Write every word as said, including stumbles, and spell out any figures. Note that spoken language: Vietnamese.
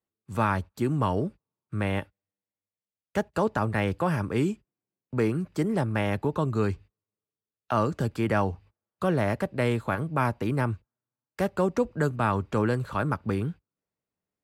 và chữ mẫu, mẹ. Cách cấu tạo này có hàm ý biển chính là mẹ của con người. Ở thời kỳ đầu, có lẽ cách đây khoảng ba tỷ năm, các cấu trúc đơn bào trồi lên khỏi mặt biển.